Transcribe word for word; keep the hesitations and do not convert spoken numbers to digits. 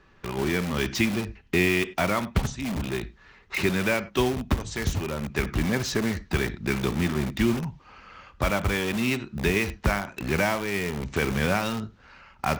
el gobierno de Chile, eh, harán posible generar todo un proceso durante el primer semestre del dos mil veintiuno para prevenir de esta grave enfermedad a